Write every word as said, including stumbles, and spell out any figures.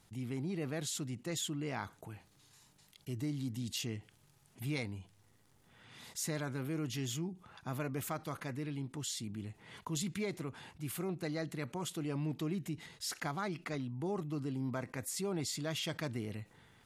di venire verso di te sulle acque. Ed egli dice: vieni. Se era davvero Gesù, avrebbe fatto accadere l'impossibile. Così Pietro, di fronte agli altri apostoli ammutoliti, scavalca il bordo dell'imbarcazione e si lascia cadere.